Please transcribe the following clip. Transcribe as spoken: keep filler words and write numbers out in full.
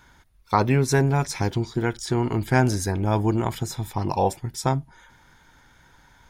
Radiosender, Zeitungsredaktionen und Fernsehsender wurden auf das Verfahren aufmerksam